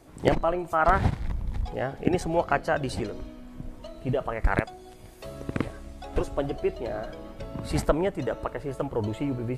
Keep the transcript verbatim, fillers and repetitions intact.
Yang paling parah ya, ini semua kaca disilem, tidak pakai karet ya. Terus penjepitnya sistemnya tidak pakai sistem produksi U P V